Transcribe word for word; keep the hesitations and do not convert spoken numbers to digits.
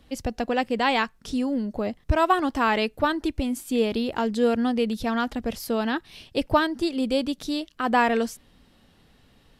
rispetto a quella che dai a chiunque. Prova a notare quanti pensieri al giorno dedichi a un'altra persona e quanti li dedichi a dare lo stesso.